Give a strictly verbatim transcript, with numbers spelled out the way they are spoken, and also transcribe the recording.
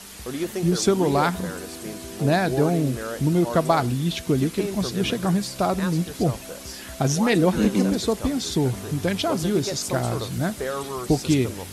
E o celular, né, deu um número cabalístico ali que ele conseguiu chegar a um resultado muito bom. Às vezes melhor do que a pessoa pensou. Então a gente já viu esses casos, né? Porque